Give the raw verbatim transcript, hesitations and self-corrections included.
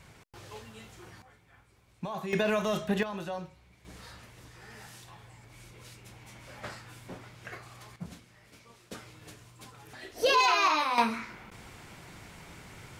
Martha, you better have those pyjamas on. Yeah!